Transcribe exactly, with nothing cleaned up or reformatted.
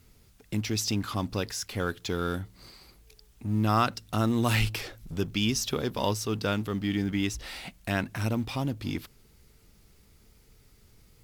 interesting, complex character, not unlike The Beast, who I've also done from Beauty and the Beast, and Adam Ponape.